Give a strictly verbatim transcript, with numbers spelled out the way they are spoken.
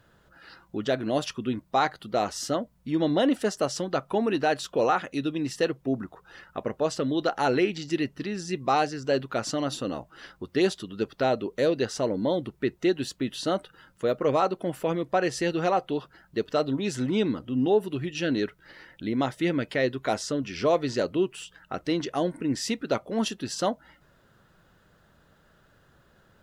o diagnóstico do impacto da ação e uma manifestação da comunidade escolar e do Ministério Público. A proposta muda a Lei de Diretrizes e Bases da Educação Nacional. O texto do deputado Helder Salomão, do P T do Espírito Santo, foi aprovado conforme o parecer do relator, deputado Luiz Lima, do Novo do Rio de Janeiro. Lima afirma que a educação de jovens e adultos atende a um princípio da Constituição